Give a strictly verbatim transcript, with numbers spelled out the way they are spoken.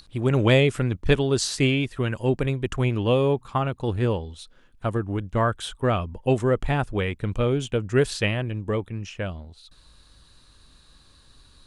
He went away from the pitiless sea through an opening between low conical hills, covered with dark scrub, over a pathway composed of drift sand and broken shells.